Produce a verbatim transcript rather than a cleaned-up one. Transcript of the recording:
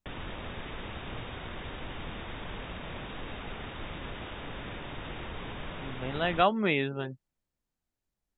Bem legal mesmo, velho.